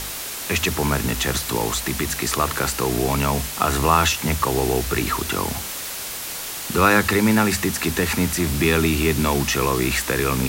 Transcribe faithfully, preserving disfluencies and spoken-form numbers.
Ešte pomerne čerstvou, s typicky sladkastou vôňou a zvláštne kovovou príchuťou. Dvaja kriminalistickí technici v bielých jednoúčelových sterilných